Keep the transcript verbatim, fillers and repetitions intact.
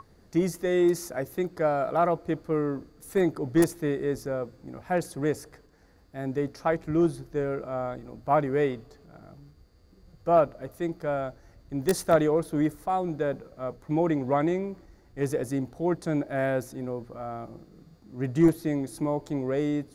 These days, I think uh, a lot of people think obesity is a you know, health risk, and they try to lose their uh, you know, body weight. Um, but I think uh, in this study also we found that uh, promoting running is as important as you know, uh, reducing smoking rates